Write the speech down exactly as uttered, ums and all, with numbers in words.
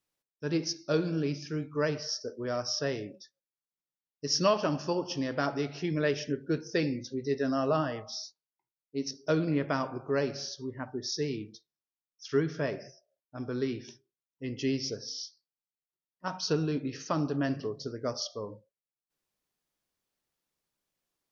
that it's only through grace that we are saved. It's not, unfortunately, about the accumulation of good things we did in our lives. It's only about the grace we have received through faith and belief in Jesus. Absolutely fundamental to the gospel.